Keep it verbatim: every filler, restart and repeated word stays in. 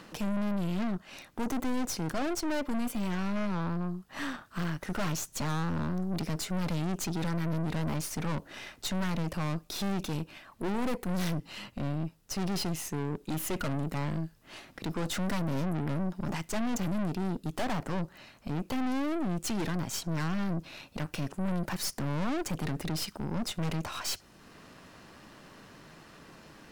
개운하네요. 모두들 즐거운 주말 보내세요. 아, 그거 아시죠? 우리가 주말에 일찍 일어나면 일어날수록 주말을 더 길게 오랫동안 예, 즐기실 수 있을 겁니다. 그리고 중간에 물론 뭐 낮잠을 자는 일이 있더라도 일단은 일찍 일어나시면 이렇게 굿모닝 팝스도 제대로 들으시고 주말을 더 쉽게